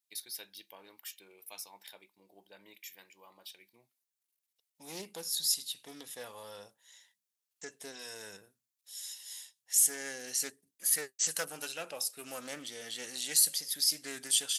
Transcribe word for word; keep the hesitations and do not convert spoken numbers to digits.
Est-ce que ça te dit par exemple que je te fasse rentrer avec mon groupe d'amis et que tu viennes jouer un match avec nous? Oui, pas de souci, tu peux me faire euh, cette, euh, ce- cet cet- cet avantage-là parce que moi-même, j'ai j'ai- j'ai ce petit souci de, de chercher